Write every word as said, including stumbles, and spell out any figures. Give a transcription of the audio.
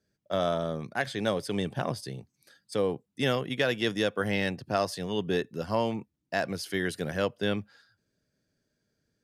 Um, actually, no, it's going to be in Palestine. So, you know, you got to give the upper hand to Palestine a little bit. The home atmosphere is going to help them.